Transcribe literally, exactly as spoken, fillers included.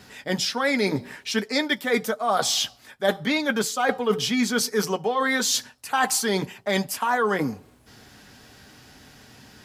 And training should indicate to us that being a disciple of Jesus is laborious, taxing, and tiring.